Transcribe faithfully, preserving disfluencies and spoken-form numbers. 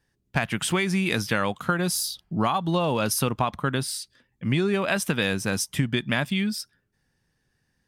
Patrick Swayze as Daryl Curtis, Rob Lowe as Soda Pop Curtis, Emilio Estevez as two-Bit Matthews,